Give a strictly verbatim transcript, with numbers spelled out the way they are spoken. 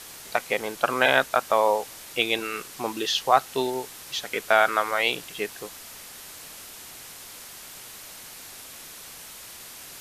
tagihan internet atau ingin membeli sesuatu, bisa kita namai di situ.